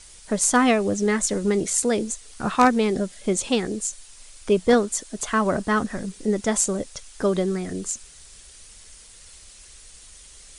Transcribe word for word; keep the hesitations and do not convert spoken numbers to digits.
Her sire was master of many slaves, a hard man of his hands. They built a tower about her in the desolate golden lands.